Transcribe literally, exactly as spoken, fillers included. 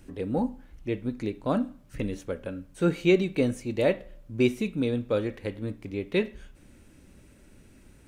demo. Let me click on finish button. So here you can see that basic Maven project has been created.